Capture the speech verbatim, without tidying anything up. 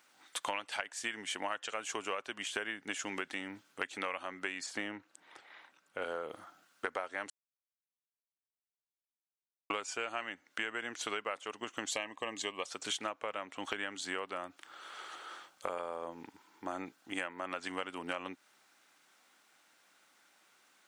کاملا تکثیر میشه. ما هر چقدر شجاعت بیشتری نشون بدیم و کنار هم بایستیم به بقیه هم. خلاصه همین، بیا بریم صدای بچه‌ها رو گوش کنیم. سعی میکنم زیاد وسطش نپرم چون خیلی هم زیادن. من میگم من از این ور دنیا الان